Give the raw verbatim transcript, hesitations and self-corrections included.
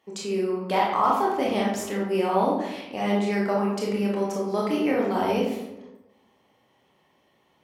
To get off of the hamster wheel, and you're going to be able to look at your life